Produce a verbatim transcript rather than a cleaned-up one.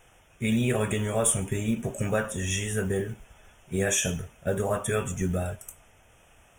Élie regagnera son pays pour combattre Jézabel et Achab, adorateurs du dieu Baal.